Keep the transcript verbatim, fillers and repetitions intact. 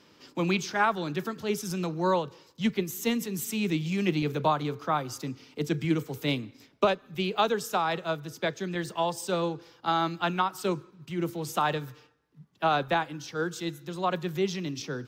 When we travel in different places in the world, you can sense and see the unity of the body of Christ, and it's a beautiful thing. But the other side of the spectrum, there's also um, a not so beautiful side of uh, that in church. It's, there's a lot of division in church.